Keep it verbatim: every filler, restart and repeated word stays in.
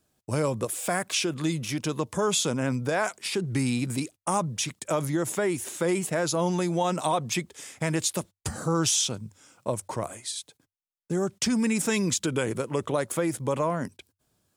Well, the fact should lead you to the person, and that should be the object of your faith. Faith has only one object, and it's the person of Christ. There are too many things today that look like faith but aren't.